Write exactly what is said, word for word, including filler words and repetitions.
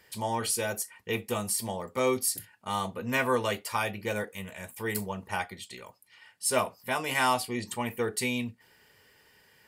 smaller sets. They've done smaller boats, um, but never like tied together in a three in one package deal. So Family House, released in twenty thirteen.